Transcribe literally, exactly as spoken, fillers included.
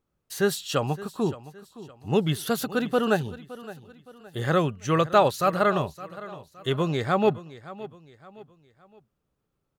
ଶେଷ୍ ଚମକକୁ ମୁଁ ବିଶ୍ୱାସ କରିପାରୁ ନାହିଁ! ଏହାର ଉଜ୍ଜ୍ୱଳତା ଅସାଧାରଣ, ଏବଂ ଏହା ମୋ